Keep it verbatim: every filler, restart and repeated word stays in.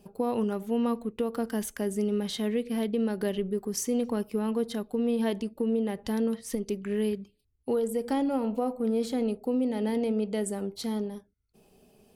kuwa unavuma kutoka kaskazini mashariki hadi magharibi kusini kwa kiwango cha kumi hadi kumi na tano sentigredi. Uwezekano wa mvua kunyesha ni kumi na nane mida za mchana.